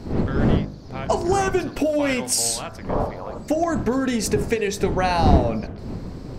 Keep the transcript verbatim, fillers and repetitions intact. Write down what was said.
Birdie. eleven points. That's a good feeling. Four birdies to finish the round.